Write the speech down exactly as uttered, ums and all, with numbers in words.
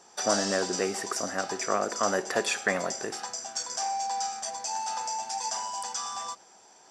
Want to know the basics on how to draw it on a touch screen like this.